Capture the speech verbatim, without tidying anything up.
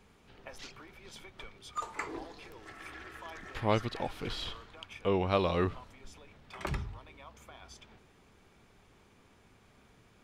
Private office. Oh, hello.